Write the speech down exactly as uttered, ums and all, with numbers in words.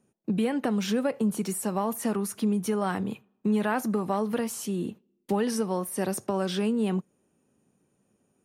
Бентам живо интересовался русскими делами, не раз бывал в России, пользовался расположением